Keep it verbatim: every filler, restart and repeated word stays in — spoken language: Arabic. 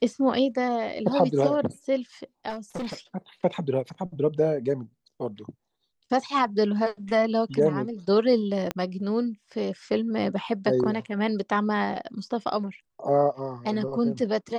اسمه ايه ده اللي فتح هو عبد الوهاب. بيتصور سيلف او فتح سيلفي؟ فتح عبد الوهاب فتح عبد الوهاب ده جامد برضه. فتحي عبد الوهاب ده اللي هو كان جامد. عامل دور المجنون في فيلم بحبك وانا ايوه كمان بتاع ما- مصطفى قمر. اه اه انا اللي هو كنت كان بترعب